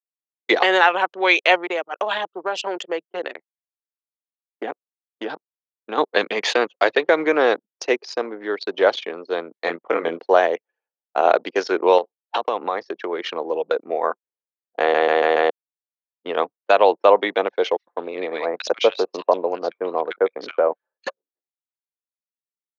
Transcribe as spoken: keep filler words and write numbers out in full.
Yeah. And then I don't have to worry every day about, oh, I have to rush home to make dinner. Yep. Yep. No, it makes sense. I think I'm gonna take some of your suggestions and and put them in play, uh, because it will help out my situation a little bit more, and you know that'll that'll be beneficial for me anyway, especially since I'm the one that's doing all the cooking. So